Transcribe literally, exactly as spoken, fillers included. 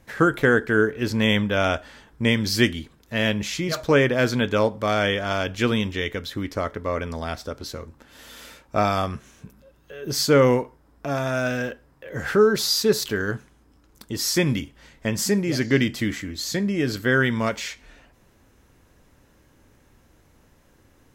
her character is named uh, named Ziggy, and she's yep. played as an adult by uh, Gillian Jacobs, who we talked about in the last episode. Um, so uh, her sister is Cindy, and Cindy's yes. a goody two shoes. Cindy is very much